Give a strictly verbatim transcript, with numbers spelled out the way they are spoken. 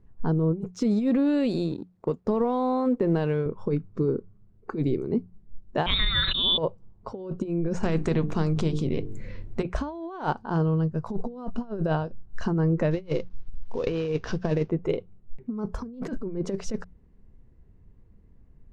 あの、めっちゃゆるい、こう、トローンってなるホイップクリームね。で、コーティングされてるパンケーキで。で、顔は、あの、なんかココアパウダーかなんかで、こう、絵描かれてて。まあ、とにかくめちゃくちゃ